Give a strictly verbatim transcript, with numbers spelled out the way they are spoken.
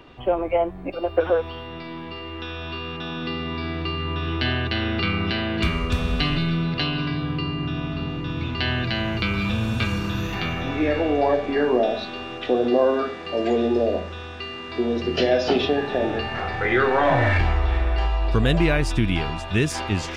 to them again, even if it hurts. Did you ever warrant the arrest for the murder of William Little, who was the gas station attendant? But you're wrong. From N B I Studios, this is